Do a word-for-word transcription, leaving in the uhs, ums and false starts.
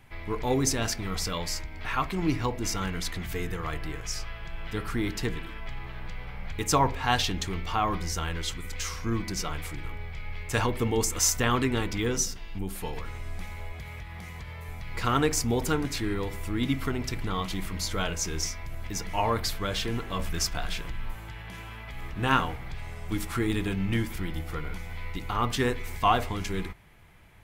We're always asking ourselves, how can we help designers convey their ideas, their creativity? It's our passion to empower designers with true design freedom, to help the most astounding ideas move forward. Konix multi-material three D printing technology from Stratasys is our expression of this passion. Now, we've created a new three D printer, the Objet five hundred